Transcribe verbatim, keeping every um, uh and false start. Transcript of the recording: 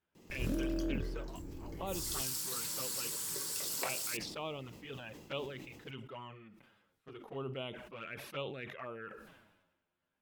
And there's a, a lot of times where it felt like I, I saw it on the field and I felt like he could have gone for the quarterback, but I felt like our